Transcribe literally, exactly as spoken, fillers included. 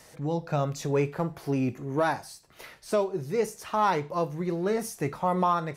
will come to a complete rest. So this type of realistic harmonic